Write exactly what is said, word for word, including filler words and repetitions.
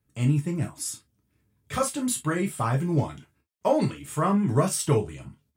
anything else. Custom Spray five in one, only from Rust-Oleum.